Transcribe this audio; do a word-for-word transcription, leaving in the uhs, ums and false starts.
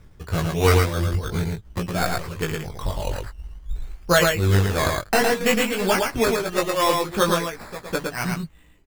become more and more important, and that's what getting more called. Right. We really are. And I didn't even watch one of the world turn like stuff doesn't happen.